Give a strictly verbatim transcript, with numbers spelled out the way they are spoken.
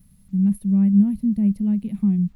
I must ride night and day till I get home.